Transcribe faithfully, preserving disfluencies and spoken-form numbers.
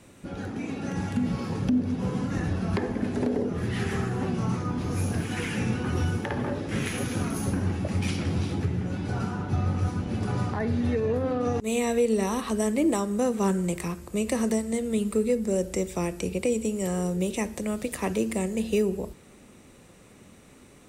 අයියෝ මේ ඇවිල්ලා හදන්නේ නම්බර් වන් එකක්. මේක හදන්නේ මින්කුගේ බර්ත්ඩේ පාර්ටි එකට. ඉතින් මේක ඇත්තටම අපි කඩේ ගන්න හෙව්වා.